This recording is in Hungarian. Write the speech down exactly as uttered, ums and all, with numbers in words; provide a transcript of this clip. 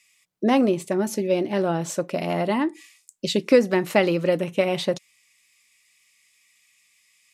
megnéztem azt, hogy vajon elalszok-e erre, és hogy közben felébredek-e esetleg.